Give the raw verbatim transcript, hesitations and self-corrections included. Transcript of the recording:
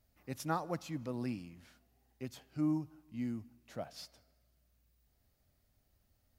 It's not what you believe, it's who you trust.